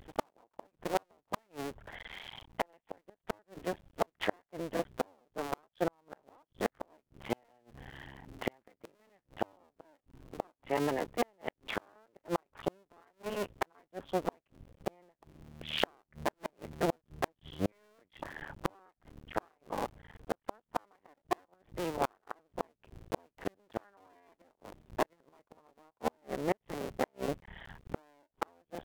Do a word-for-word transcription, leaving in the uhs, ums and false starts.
development planes, and I so I just started just like tracking just those and watching them, and I watched it for like ten, ten, fifteen minutes total, but about ten minutes in, it turned and like flew by me, and I just was like in shock, amazed. It was a huge black triangle. The first time I had ever seen one, I was like, like couldn't turn away. I didn't, I didn't like want to walk away and miss anything, but I was just